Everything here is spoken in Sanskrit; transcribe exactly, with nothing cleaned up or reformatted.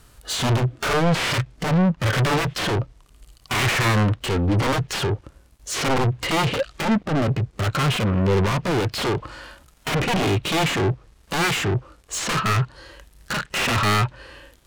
सुदुःखं सत्यं प्रकटयत्सु आशां च विदलत्सु समृद्धेः अल्पमपि प्रकाशं निर्वापयत्सु अभिलेखेषु तेषु सः कक्षः